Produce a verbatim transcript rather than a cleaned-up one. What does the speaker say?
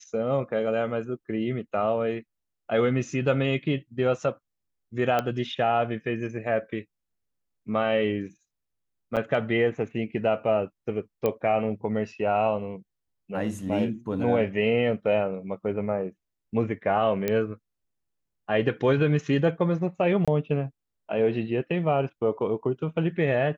facção, que é a galera mais do crime e tal. Aí, aí o Emicida meio que deu essa virada de chave, fez esse rap mais, mais cabeça, assim, que dá pra to- tocar num comercial, num, num, Mais mais, limpo, num né? evento, é, uma coisa mais musical mesmo. Aí depois do Emicida começou a sair um monte, né? Aí hoje em dia tem vários, pô. Eu, cu- eu curto o Felipe Ret,